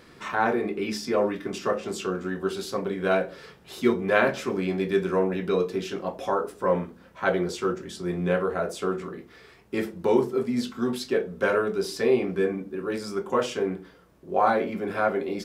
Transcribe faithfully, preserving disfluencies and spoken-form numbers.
had an A C L reconstruction surgery versus somebody that healed naturally and they did their own rehabilitation apart from having a surgery, so they never had surgery. If both of these groups get better the same, then it raises the question, why even have an A